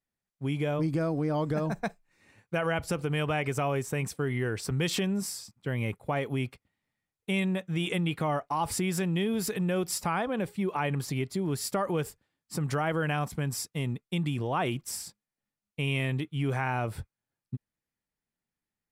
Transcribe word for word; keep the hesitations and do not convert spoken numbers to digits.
We go. We go. We all go. That wraps up the mailbag. As always, thanks for your submissions during a quiet week in the IndyCar off-season. News and notes time and a few items to get to. We'll start with some driver announcements in Indy Lights. And you have